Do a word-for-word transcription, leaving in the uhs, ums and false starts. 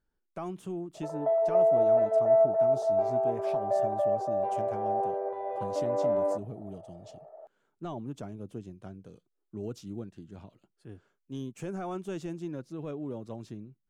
当初其实家乐福的杨梅仓库当时是被号称说是全台湾的很先进的智慧物流中心。那我们就讲一个最简单的逻辑问题就好了。是你全台湾最先进的智慧物流中心，